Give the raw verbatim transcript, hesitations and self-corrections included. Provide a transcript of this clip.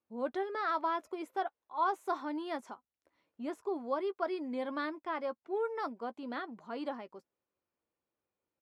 होटलमा आवाजको स्तर असहनीय छ, यसको वरिपरि निर्माण कार्य पूर्ण गतिमा भइरहेको छ।